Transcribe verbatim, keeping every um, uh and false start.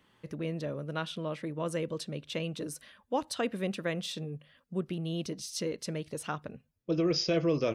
the window and the National Lottery was able to make changes, what type of intervention would be needed to, to make this happen? Well, there are several that